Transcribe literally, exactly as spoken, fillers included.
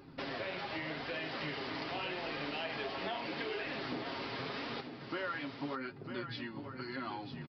Thank you, thank you. Finally, tonight is come to an end. Very important Very that you, important you know. That you